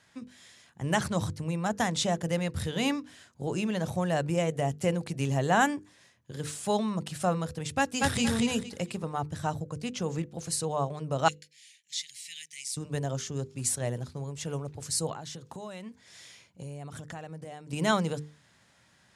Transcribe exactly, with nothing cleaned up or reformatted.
אנחנו החתומים מטה, אנשי האקדמיה הבכירים, רואים לנכון להביע את דעתנו כדלהלן. רפורמה מקיפה במערכת המשפט היא חיונית עקב המהפכה החוקתית שהוביל פרופסור אהרון ברק, אשר הפר את האיזון בין הרשויות בישראל. אנחנו אומרים שלום לפרופסור אשר כהן, המחלקה למדעי המדינה, אוניברסיטת